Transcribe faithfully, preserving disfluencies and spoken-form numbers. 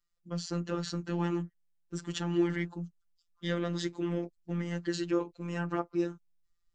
Bastante, bastante bueno. Se escucha muy rico. Y hablando así como comida, qué sé yo, comida rápida.